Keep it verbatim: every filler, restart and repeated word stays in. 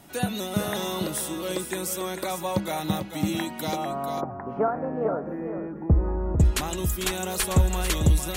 Até não, sua intenção é cavalgar na pica. Johnny News. Mas no fim era só uma ilusão.